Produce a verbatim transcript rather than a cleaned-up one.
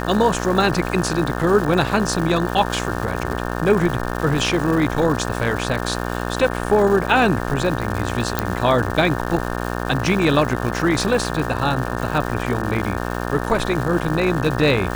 A most romantic incident occurred when a handsome young Oxford graduate, noted for his chivalry towards the fair sex, stepped forward and, presenting his visiting card, bank book, and genealogical tree, solicited the hand of the hapless young lady, requesting her to name the day